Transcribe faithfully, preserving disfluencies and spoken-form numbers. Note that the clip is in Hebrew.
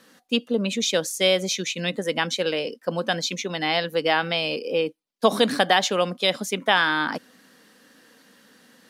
טיפ למישהו שעושה איזשהו שינוי כזה, גם של כמות האנשים שהוא מנהל, וגם תוכן חדש שהוא לא מכיר איך עושים את ה...